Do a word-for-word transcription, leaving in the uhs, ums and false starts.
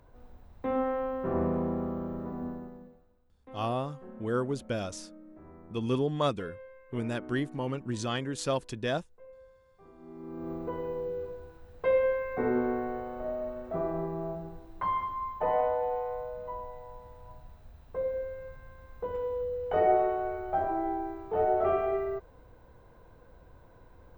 Ah, where was Bess, the little mother who in that brief moment resigned herself to death?